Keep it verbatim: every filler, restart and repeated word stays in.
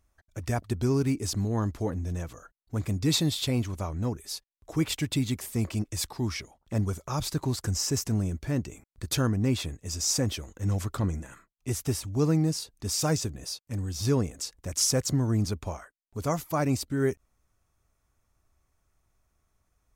Adaptability is more important than ever. When conditions change without notice, quick strategic thinking is crucial. And with obstacles consistently impending, determination is essential in overcoming them. It's this willingness, decisiveness, and resilience that sets Marines apart. With our fighting spirit,